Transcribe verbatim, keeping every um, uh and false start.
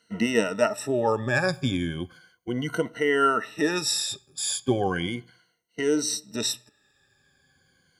idea that for Matthew, when you compare his story, his dis-